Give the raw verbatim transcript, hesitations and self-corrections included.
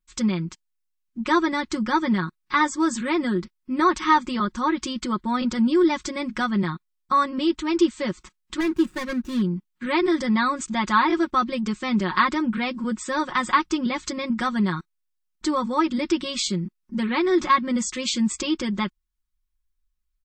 Lieutenant Governor to Governor, as was Reynolds, not have the authority to appoint a new Lieutenant Governor. On May twenty-fifth, twenty seventeen, Reynolds announced that Iowa Public Defender Adam Gregg would serve as acting Lieutenant Governor. To avoid litigation, the Reynolds administration stated that